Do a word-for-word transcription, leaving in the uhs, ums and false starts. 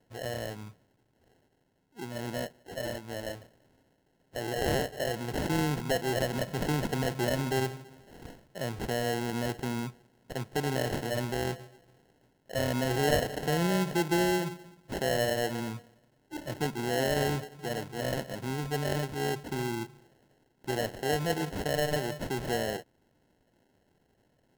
um, you know, that uh, the machines that make lenders, and so we're making and putting those lenders, and there's a lot to do. Um, I think those that have done, and we've been able to get our third headed side, which is a